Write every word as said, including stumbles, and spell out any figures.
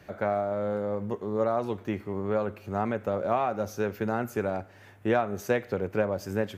Razlog tih velikih nameta, a da se financira javni sektor, treba se iz nečeg